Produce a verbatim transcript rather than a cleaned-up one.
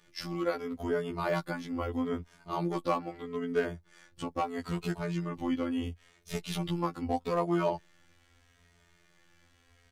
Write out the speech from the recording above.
슈르라는 고양이 마약 간식 말고는 아무것도 안 먹는 놈인데 저 빵에 그렇게 관심을 보이더니 새끼 손톱만큼 먹더라고요.